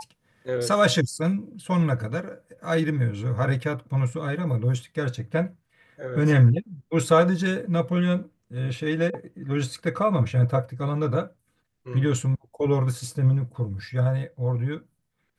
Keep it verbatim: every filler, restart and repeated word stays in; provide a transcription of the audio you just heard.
Evet. Savaşırsın sonuna kadar, ayrı mevzu. Harekat konusu ayrı ama lojistik gerçekten Evet. önemli. Bu sadece Napolyon e, şeyle lojistikte kalmamış. Yani taktik alanda da Hı hı. biliyorsun bu kolordu sistemini kurmuş. Yani orduyu